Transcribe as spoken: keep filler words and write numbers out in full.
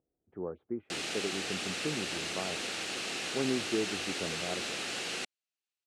to our species so that we can continue the environment when these gauges become inadequate.